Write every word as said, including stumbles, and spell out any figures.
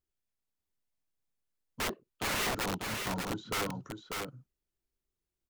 Oui, en plus, euh, en plus euh, en plus euh,